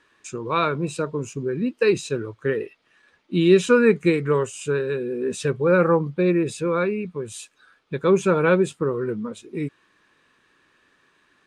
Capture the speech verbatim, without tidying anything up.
va a misa con su velita y se lo cree. Y eso de que los eh, se pueda romper eso ahí, pues le causa graves problemas. Y